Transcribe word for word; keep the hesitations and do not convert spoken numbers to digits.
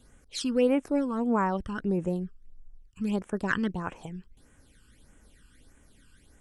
She waited for a long while without moving, and had forgotten about him.